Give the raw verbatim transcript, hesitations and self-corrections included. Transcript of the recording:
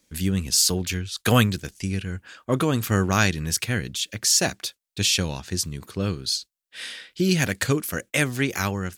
viewing his soldiers, going to the theater, or going for a ride in his carriage, except to show off his new clothes. He had a coat for every hour of